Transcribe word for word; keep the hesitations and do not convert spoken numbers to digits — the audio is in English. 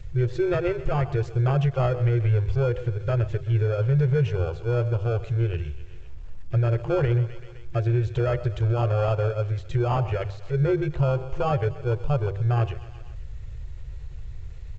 We have seen that in practice the magic art may be employed for the benefit either of individuals or of the whole community, and that according as it is directed to one or other of these two objects, it may be called private or public magic.